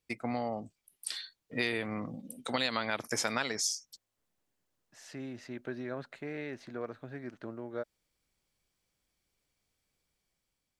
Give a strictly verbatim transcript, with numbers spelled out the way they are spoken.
así como, eh, ¿cómo le llaman? Artesanales. Sí, sí, pues digamos que si logras conseguirte un lugar